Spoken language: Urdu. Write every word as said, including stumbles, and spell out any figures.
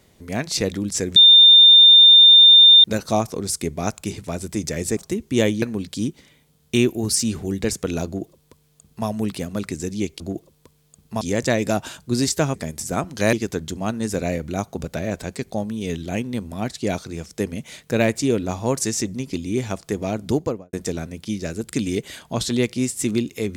درمیان شیڈول سروس درخواست اور اس کے بعد کے حفاظتی جائزے پی آئی اے ملکی اے او سی ہولڈرز پر لاگو معمول کے عمل کے ذریعے کیا جائے گا۔ گزشتہ ہفتہ کا انتظام غیر کے ترجمان نے ذرائع ابلاغ کو بتایا تھا کہ قومی ایئر لائن نے مارچ کے آخری ہفتے میں کراچی اور لاہور سے سڈنی کے لیے ہفتے وار دو پروازیں چلانے کی اجازت کے لیے آسٹریلیا کی سول ایوی